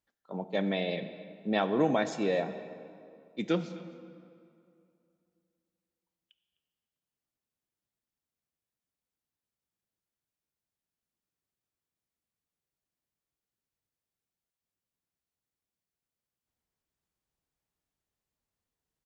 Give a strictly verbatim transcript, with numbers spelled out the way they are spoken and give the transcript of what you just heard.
Como que me, me abruma esa idea. ¿Y tú?